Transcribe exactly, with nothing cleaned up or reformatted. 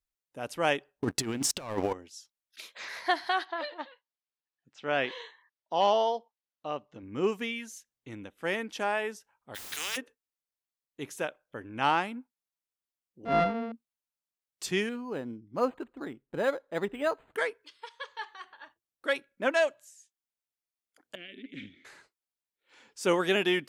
That's right. We're doing Star Wars. That's right. All of the movies in the franchise are good, except for nine, one, two, and most of three. But every, everything else, great. Great. No notes. So we're going to do